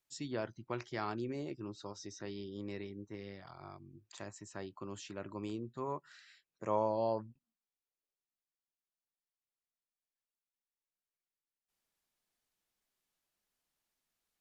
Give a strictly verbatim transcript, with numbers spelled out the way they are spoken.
consigliarti qualche anime, che non so se sei inerente a, cioè se sai, conosci l'argomento, però